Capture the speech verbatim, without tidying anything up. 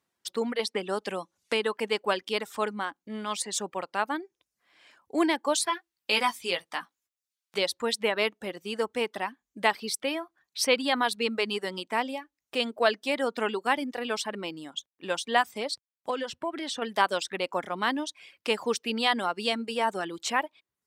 costumbres del otro, pero que de cualquier forma no se soportaban? Una cosa era cierta. Después de haber perdido Petra, Dagisteo sería más bienvenido en Italia que en cualquier otro lugar entre los armenios, los laces o los pobres soldados grecorromanos que Justiniano había enviado a luchar